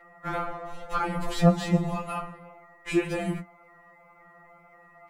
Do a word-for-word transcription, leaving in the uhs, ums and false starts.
他也不相信我了，是的。